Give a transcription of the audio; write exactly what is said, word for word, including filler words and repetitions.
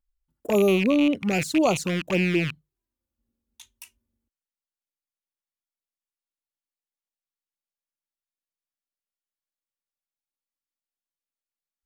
ƙwararrun masu wasan ƙwallo.